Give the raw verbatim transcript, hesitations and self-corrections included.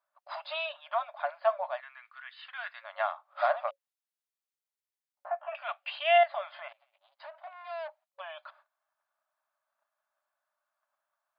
굳이 이런 관상과 관련된 글을 실어야 되느냐라는 특히 그 피해 선수의 이차 폭력을